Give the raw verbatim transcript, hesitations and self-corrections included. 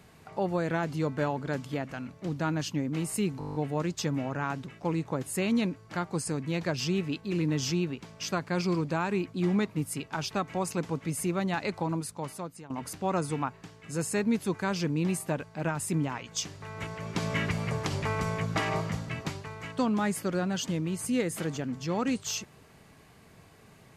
Ovo je Radio Beograd jedan. U današnjoj emisiji govorit ćemo o radu, koliko je cenjen, kako se od njega živi ili ne živi, šta kažu rudari i umetnici, a šta posle potpisivanja ekonomsko-socijalnog sporazuma za sedmicu kaže ministar Rasim Ljajić. Ton majstor današnje emisije je Srđan Đorić.